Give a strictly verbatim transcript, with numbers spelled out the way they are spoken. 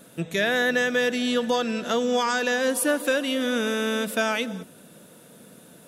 كان مريضا أو على سفر فعد